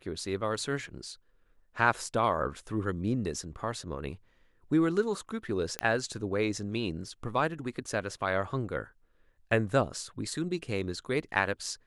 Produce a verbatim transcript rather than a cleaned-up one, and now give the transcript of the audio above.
accuracy of our assertions. Half-starved through her meanness and parsimony, we were little scrupulous as to the ways and means, provided we could satisfy our hunger, and thus we soon became as great adepts